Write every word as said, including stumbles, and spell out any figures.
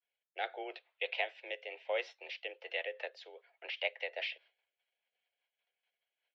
Na gut, wir kämpfen mit den Fäusten, stimmte der Ritter zu und steckte das Schwert